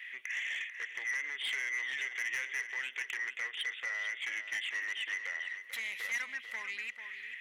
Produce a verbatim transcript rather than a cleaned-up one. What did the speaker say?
Επομένως, νομίζω ταιριάζει απόλυτα και με τα όσα θα συζητήσουμε μέσα μετά. Και χαίρομαι πολύ